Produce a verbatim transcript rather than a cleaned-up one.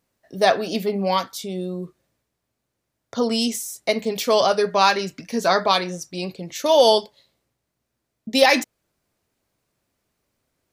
that we even want to police and control other bodies because our bodies is being controlled. The idea